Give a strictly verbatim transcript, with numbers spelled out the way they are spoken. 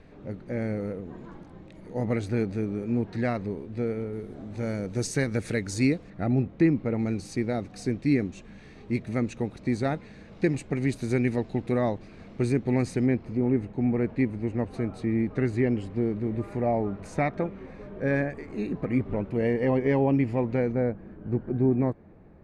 uh, obras de, de, no telhado de, de, da sede da freguesia. Há muito tempo era uma necessidade que sentíamos e que vamos concretizar. Temos previstas a nível cultural, por exemplo, o lançamento de um livro comemorativo dos novecentos e treze anos de, de, do Foral de Sátão, uh, e, e pronto, é, é, é ao nível da, da, do, do nosso